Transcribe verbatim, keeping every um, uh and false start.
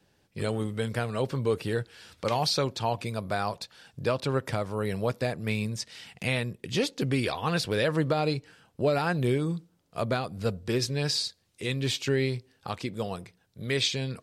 You know, we've been kind of an open book here, but also talking about Delta recovery and what that means. And just to be honest with everybody, what I knew about the business industry, I'll keep going, mission,